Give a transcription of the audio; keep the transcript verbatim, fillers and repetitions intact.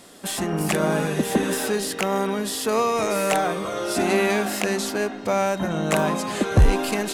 If it's gone, we're so alive. See your face lit by the lights. They can't